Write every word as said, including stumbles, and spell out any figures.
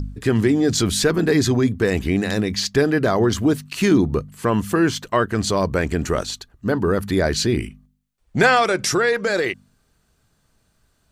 The convenience of seven days a week banking and extended hours with Cube from First Arkansas Bank and Trust. Member F D I C. Now to Trey Biddy.